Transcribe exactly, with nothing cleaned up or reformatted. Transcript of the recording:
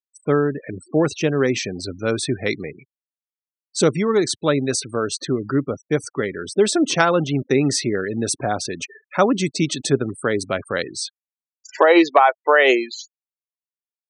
third, and fourth generations of those who hate me. So if you were to explain this verse to a group of fifth graders, there's some challenging things here in this passage. How would you teach it to them phrase by phrase? Phrase by phrase.